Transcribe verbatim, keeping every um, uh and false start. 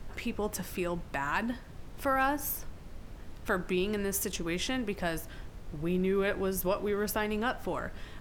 people to feel bad for us for being in this situation because we knew it was what we were signing up for.